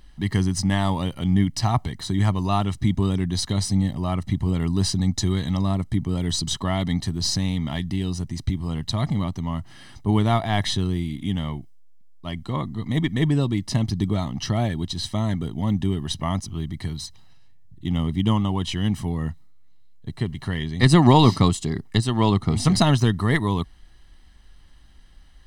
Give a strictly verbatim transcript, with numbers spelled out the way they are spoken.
because it's now a, a new topic. So you have a lot of people that are discussing it, a lot of people that are listening to it, and a lot of people that are subscribing to the same ideals that these people that are talking about them are, but without actually, you know, like go, go maybe maybe they'll be tempted to go out and try it, which is fine, but one, do it responsibly, because, you know, if you don't know what you're in for, it could be crazy. It's a roller coaster. It's a roller coaster. Sometimes they're great roller coasters.